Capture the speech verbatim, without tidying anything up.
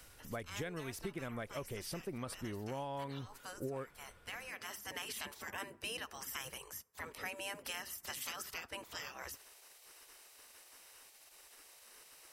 like, generally speaking, I'm like, okay, something must be wrong, or... They're your destination for unbeatable savings, from premium gifts to show-stopping flowers.